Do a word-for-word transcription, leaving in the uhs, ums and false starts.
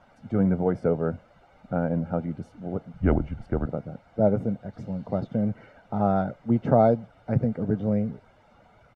doing the voiceover, uh, and how do you just what yeah what you discovered about that? That is an excellent question. Uh, we tried, I think originally